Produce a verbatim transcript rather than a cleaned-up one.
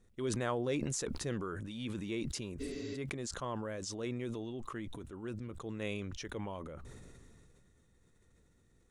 It was now late in September, the eve of the eighteenth. Dick and his comrades lay near the little creek with the rhythmical name Chickamauga.